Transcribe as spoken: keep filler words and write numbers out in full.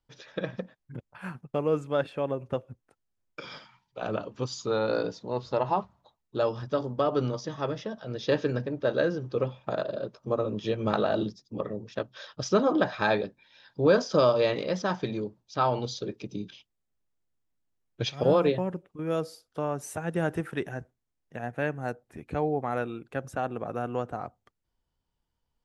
خلاص بقى الشعلة انطفت. لا لا، بص آه، اسمه إيه بصراحة، لو هتاخد بقى بالنصيحة يا باشا، أنا شايف إنك أنت لازم تروح آه، تتمرن جيم على الأقل، تتمرن مش عارف. أصل أنا أقول لك حاجة، هو يسا يعني إيه ساعة في اليوم، ساعة ونص بالكتير، مش حوار اه يعني. برضه يا اسطى الساعة دي هتفرق هت... يعني فاهم، هتكوم على الكام ساعة اللي بعدها اللي هو تعب.